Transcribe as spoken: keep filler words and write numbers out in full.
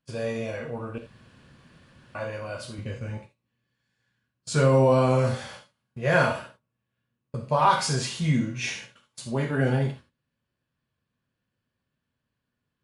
today, and I ordered it Friday last week, I think. So, uh, yeah, the box is huge. It's way bigger than any